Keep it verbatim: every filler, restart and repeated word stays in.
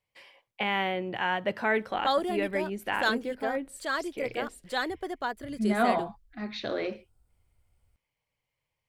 and uh, the card clock. Have you ever used that with your cards? Just curious. No, actually.